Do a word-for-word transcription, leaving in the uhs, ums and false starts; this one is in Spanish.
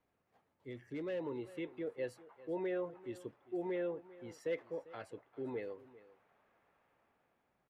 El clima del municipio es húmedo y subhúmedo y seco a subhúmedo.